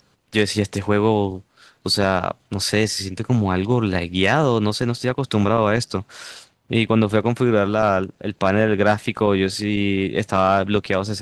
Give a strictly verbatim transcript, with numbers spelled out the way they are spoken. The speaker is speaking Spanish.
Yo decía, este juego, o sea, no sé, se siente como algo lagueado, no sé, no estoy acostumbrado a esto. Y cuando fui a configurar la, el panel gráfico, yo sí estaba bloqueado